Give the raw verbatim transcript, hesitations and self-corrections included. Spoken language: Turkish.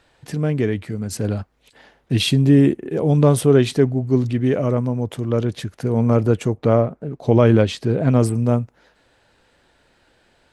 Bitirmen gerekiyor mesela. E şimdi e, ondan sonra işte Google gibi arama motorları çıktı. Onlar da çok daha e, kolaylaştı. En azından